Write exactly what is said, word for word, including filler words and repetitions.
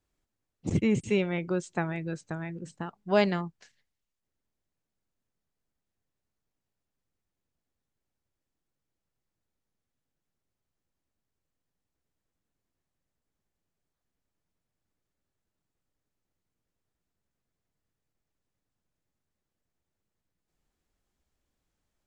Sí, sí, me gusta, me gusta, me gusta. Bueno,